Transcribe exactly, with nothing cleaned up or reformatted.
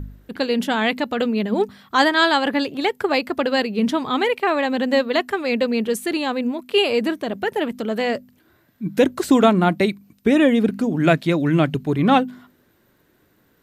என்று அழைக்கப்படும் எனவும் அதனால் அவர்கள் இலக்கு வைக்கப்படுவர் என்றும் அமெரிக்காவிடமிருந்து விலக்கம் வேண்டும் என்று சிரியாவின் முக்கிய எதிர்த்தரப்பு தெரிவித்துள்ளது. தெற்கு சூடான் நாட்டை பேரழிவிற்கு உள்ளாக்கிய உள்நாட்டுப் போரினால்